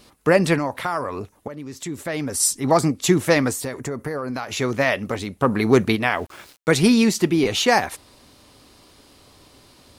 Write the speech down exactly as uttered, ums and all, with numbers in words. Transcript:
Brendan O'Carroll, when he was too famous, he wasn't too famous to, to appear in that show then, but he probably would be now. But he used to be a chef.